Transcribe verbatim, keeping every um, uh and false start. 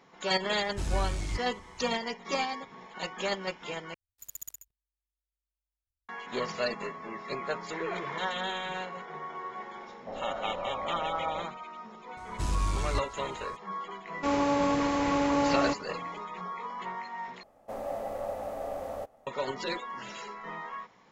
again and once again, again, again, again. Yes, I did. You think that's all you had? Ha ha ha ha. What am I logged onto? Precisely. Log onto.